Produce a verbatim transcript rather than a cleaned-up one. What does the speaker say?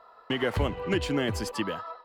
Мегафон начинается с тебя.